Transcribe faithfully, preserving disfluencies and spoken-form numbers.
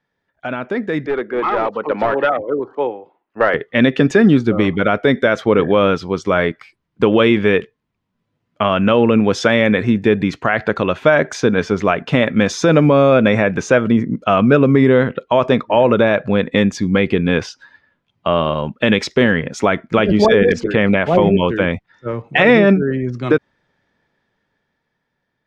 And I think they did a good I job with the marketing. Out. It was full. Right. And it continues to so, be. But I think that's what yeah. it was, was like the way that uh, Nolan was saying that he did these practical effects. And this is like can't miss cinema. And they had the seventy uh, millimeter. I think all of that went into making this um, an experience. Like like it's you said, history. It became that white FOMO history. thing. So and the